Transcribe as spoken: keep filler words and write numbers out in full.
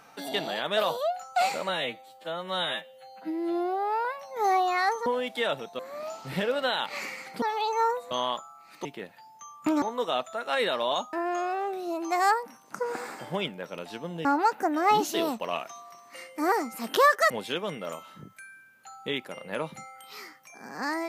つけんのやめろ。汚い汚い。うーん、早そういけや、布団。寝るな。布団。あ、布団いけ。温度があったかいだろ。うーん、めだく。重いんだから自分で。甘くないし。酔っ払い。うん、酒はか。もう十分だろ。いいから寝ろ。あ